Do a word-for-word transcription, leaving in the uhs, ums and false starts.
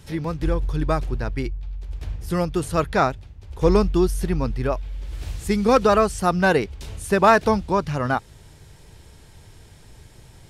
श्रीमंदिर खोलिबाकु दाबी। शुणन्तु सरकार खोलन्तु श्रीमंदिर। सिंहद्वार सामनारे सेवायतों धारणा।